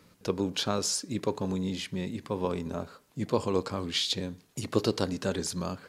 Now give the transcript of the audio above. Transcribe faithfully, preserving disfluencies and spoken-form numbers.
To był czas i po komunizmie, i po wojnach, i po Holokauście, i po totalitaryzmach,